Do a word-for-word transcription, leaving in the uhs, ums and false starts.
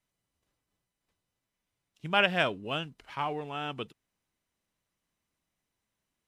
He might have had one power line, but